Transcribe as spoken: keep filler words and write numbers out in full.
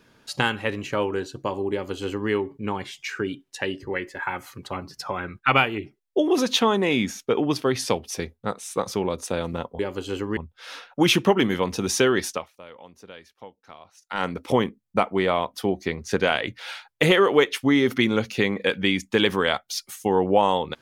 stand head and shoulders above all the others as a real nice treat takeaway to have from time to time. How about you? Always a Chinese, but always very salty. That's that's all I'd say on that one. The others as a real. We should probably move on to the serious stuff, though, on today's podcast and the point that we are talking today. Here at Which we have been looking at these delivery apps for a while now.